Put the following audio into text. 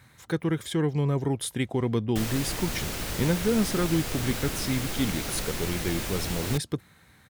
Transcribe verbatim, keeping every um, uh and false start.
в которых все равно наврут с три короба долго и скучно. Иногда нас радуют публикации Wikileaks, которые дают возможность под